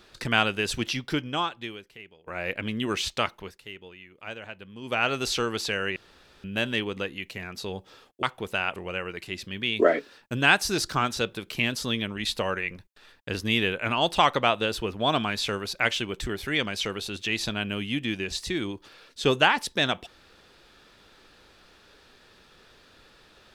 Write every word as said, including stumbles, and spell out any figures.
come out of this, which you could not do with cable, right? I mean, you were stuck with cable. You either had to move out of the service area and then they would let you cancel, walk with that, or whatever the case may be. Right. And that's this concept of canceling and restarting as needed. And I'll talk about this with one of my service, actually with two or three of my services. Jason, I know you do this too. So that's been a